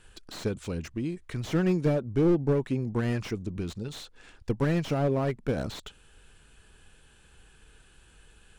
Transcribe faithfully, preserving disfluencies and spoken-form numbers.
said Fledgeby. "Concerning that bill-broking branch of the business, the branch I like best."